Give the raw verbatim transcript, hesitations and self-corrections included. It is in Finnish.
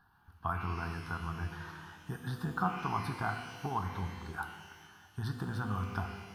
paikalleen ja tällainen. Ja sitten katsomaan sitä puoli tuntia. Ja sitten ne sanoo, että